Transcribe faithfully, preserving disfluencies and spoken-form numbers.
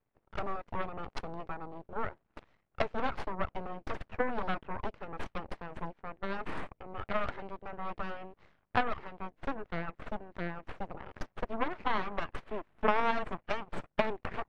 Can I animate a new one anymore? If you're not sure what you need, just call your local e-commerce franchisee for advice on the oh eight hundred number again, oh eight hundred, seven five seven five seven eight. So if you want to find that few flies and eggs and cut